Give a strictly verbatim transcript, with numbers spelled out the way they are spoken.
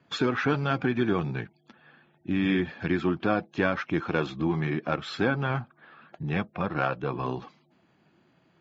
совершенно определенный, и результат тяжких раздумий Арсена не порадовал.